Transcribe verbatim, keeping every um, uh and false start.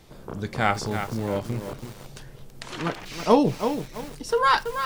the castle more often. Oh, oh, it's a rat!